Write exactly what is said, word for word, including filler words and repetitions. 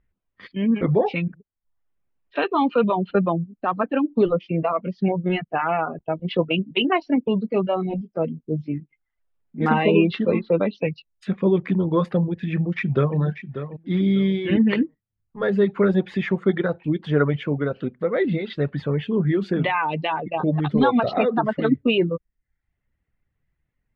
Foi Uhum, bom? sim. Foi bom, foi bom, foi bom. Tava tranquilo, assim, dava pra se movimentar, tava um show bem, bem mais tranquilo do que o da Ana Vitória, inclusive. Você falou Mas que foi, não, foi bastante. você falou que não gosta muito de multidão, né? E Uhum. mas aí, por exemplo, esse show foi gratuito, geralmente show gratuito vai mais gente, né? Principalmente no Rio, você Dá, dá, dá, ficou dá. muito Não, mas foi, lotado, tava foi tranquilo.